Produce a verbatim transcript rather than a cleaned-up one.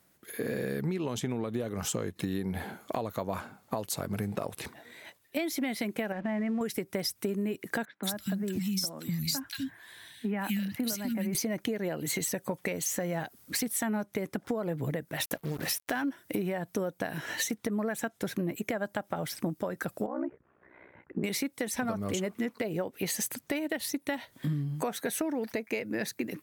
milloin sinulla diagnosoitiin alkava Alzheimerin tauti? Ensimmäisen kerran näin muistitestiin niin kaksituhattaviisitoista. Ja, ja silloin mä kävin siinä kirjallisissa kokeissa ja sitten sanottiin, että puolen vuoden päästä uudestaan. Ja tuota, sitten mulla sattui sellainen ikävä tapaus, että mun poika kuoli. Niin sitten sanottiin, että nyt ei ole viisasta tehdä sitä, mm. koska suru tekee myöskin, että